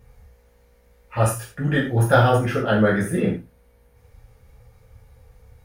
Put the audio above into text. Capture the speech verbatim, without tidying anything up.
Hast du den Osterhasen schon einmal gesehen?